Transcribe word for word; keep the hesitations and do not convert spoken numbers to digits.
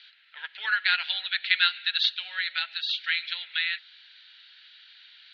A reporter got a hold of it, came out and did a story about this strange old man.